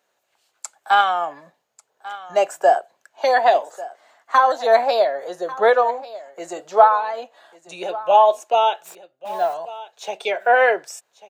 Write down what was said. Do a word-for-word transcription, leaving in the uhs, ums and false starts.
Um, um next up, hair health. Up. How's your hair? Is it How's brittle? Is it dry? Is it Do you dry? have bald spots? You, have bald you know, spots? Check your herbs. Check